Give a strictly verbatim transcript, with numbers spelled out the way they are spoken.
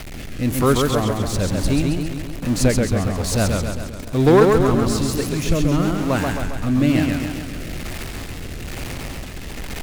in First Chronicles seventeen, and Second Chronicles seven. The Lord promises that you shall not lack a man